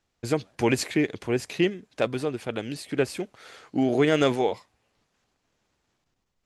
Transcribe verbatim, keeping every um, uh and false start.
Par exemple, pour l'escrime, pour l'escrime, t'as besoin de faire de la musculation ou rien à voir.